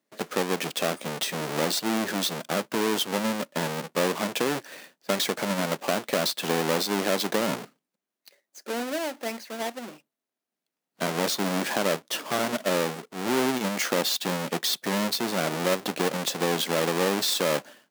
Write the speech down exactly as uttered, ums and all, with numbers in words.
The privilege of talking to Leslie, who's an outdoors woman and bow hunter. Thanks for coming on the podcast today, Leslie. How's it going? It's going well. Thanks for having me. Now, Leslie, we've had a ton of really interesting experiences, and I'd love to get into those right away. So